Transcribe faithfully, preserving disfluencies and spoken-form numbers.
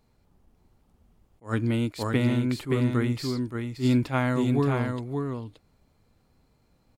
Or it may expand, or it may expand to, embrace to embrace the entire, the world. entire world.